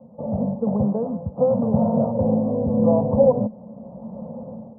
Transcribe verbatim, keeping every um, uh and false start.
Keep the windows firmly shut. If you are caught